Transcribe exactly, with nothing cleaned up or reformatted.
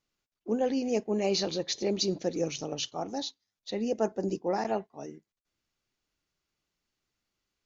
Una línia que uneix els extrems inferiors de les cordes seria perpendicular al coll.